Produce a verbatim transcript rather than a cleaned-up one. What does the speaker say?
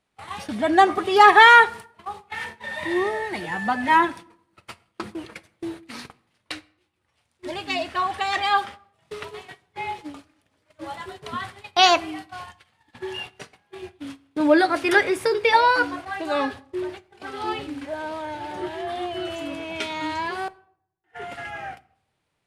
Sudlanan po niya ha. Hmm, nayabag na. Dali kayo, ikaw okay Reo. Eh. Wala ka tilo, isunti oh. Ito.